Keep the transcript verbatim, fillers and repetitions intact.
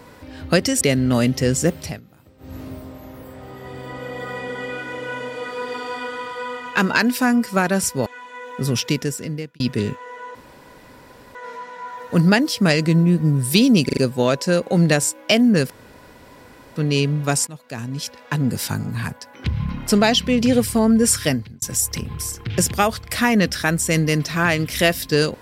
Heute ist der neunte September. Am Anfang war das Wort, so steht es in der Bibel. Und manchmal genügen wenige Worte, um das Ende zu nehmen, was noch gar nicht angefangen hat. Zum Beispiel die Reform des Rentensystems. Es braucht keine transzendentalen Kräfte,